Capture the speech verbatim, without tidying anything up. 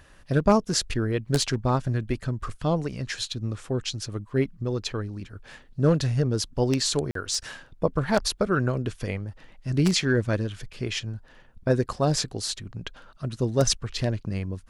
At about this period, Mister Boffin had become profoundly interested in the fortunes of a great military leader, known to him as Bully Sawyers, but perhaps better known to fame, and easier of identification, by the classical student under the less Britannic name of